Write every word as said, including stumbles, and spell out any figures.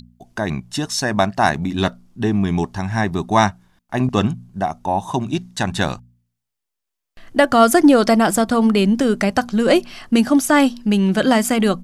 cảnh chiếc xe bán tải bị lật đêm mười một tháng hai vừa qua, anh Tuấn đã có không ít trăn trở. Đã có rất nhiều tai nạn giao thông đến từ cái tặc lưỡi, mình không say, mình vẫn lái xe được.